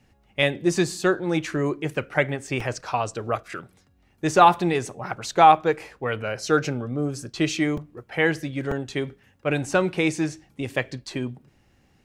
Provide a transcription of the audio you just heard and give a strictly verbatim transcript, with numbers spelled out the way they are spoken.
And this is certainly true if the pregnancy has caused a rupture. This often is laparoscopic, where the surgeon removes the tissue, repairs the uterine tube, but in some cases, the affected tube